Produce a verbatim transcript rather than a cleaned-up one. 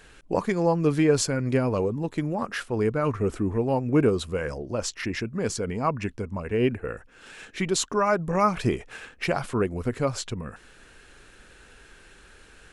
walking along the Via San Gallo and looking watchfully about her through her long widow's veil, lest she should miss any object that might aid her. She descried Bratti chaffering with a customer.